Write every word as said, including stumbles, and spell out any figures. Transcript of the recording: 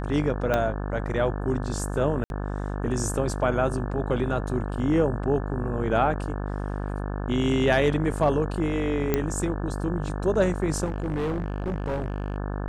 briga para criar o Kurdistão, né? Eles estão espalhados um pouco ali na Turquia, um pouco no Iraque. E aí ele me falou que eles têm o costume de toda a refeição comer um, um pão.